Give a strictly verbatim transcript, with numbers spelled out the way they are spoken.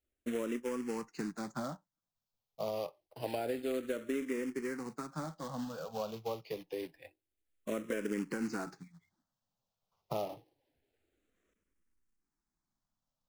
Volleyball बहुत खेलता था। आ, हमारे जो जब भी गेम पीरियड होता था तो हम वॉलीबॉल खेलते ही थे और बैडमिंटन साथ में। हाँ